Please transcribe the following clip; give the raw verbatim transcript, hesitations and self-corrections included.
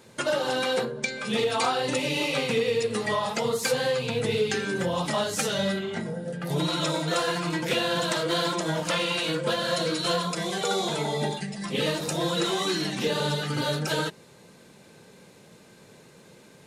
لعلي وحسين وحسن كل من كان محبا له يدخل الجنة